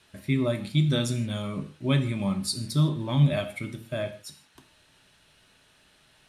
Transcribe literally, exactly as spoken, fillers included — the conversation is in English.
I feel like he doesn't know what he wants until long after the fact.